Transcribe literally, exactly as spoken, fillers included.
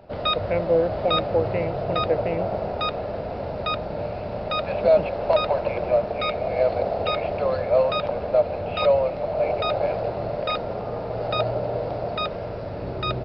September twenty fourteen, twenty fifteen. Dispatch one fourteen, John C. We have a two-story house with nothing showing behind the fence.